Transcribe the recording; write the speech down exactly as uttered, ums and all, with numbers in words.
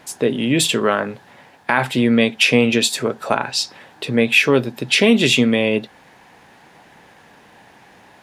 that you used to run after you make changes to a class, to make sure that the changes you made